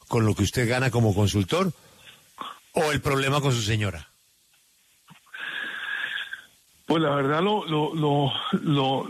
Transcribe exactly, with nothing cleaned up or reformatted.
con lo que usted gana como consultor o el problema con su señora? Pues la verdad lo lo lo lo,